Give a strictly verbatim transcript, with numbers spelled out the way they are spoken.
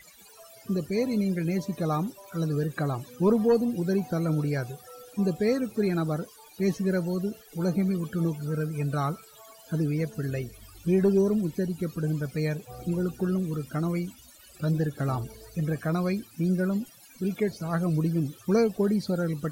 இந்த பெயரை நீங்கள் நேசிக்கலாம் அல்லது வெறுக்கலாம், ஒருபோதும் உதறி தள்ள முடியாது. இந்த பெயருக்குரிய நபர் பேசுகிற போது உலகமே உற்று நோக்குகிறது என்றால் அது வியப்பில்லை. வீடுதோறும் உச்சரிக்கப்படுகின்ற பெயர் உங்களுக்குள்ளும் ஒரு கனவை தந்திருக்கலாம். என்ற கனவை நீங்களும் பில்கேட்ஸ் ஆக முடியும், உலக கோடீஸ்வரர்கள்